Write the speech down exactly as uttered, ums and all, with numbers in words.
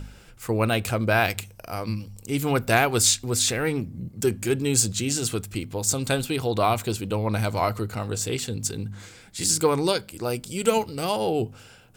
for when I come back. Um, even with that, with, with sharing the good news of Jesus with people, sometimes we hold off because we don't want to have awkward conversations. And Jesus going, look, like, you don't know